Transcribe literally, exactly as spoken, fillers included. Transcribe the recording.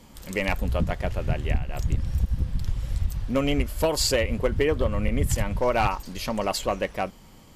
viene appunto attaccata dagli arabi. Non in, forse in quel periodo non inizia ancora, diciamo, la sua decadenza,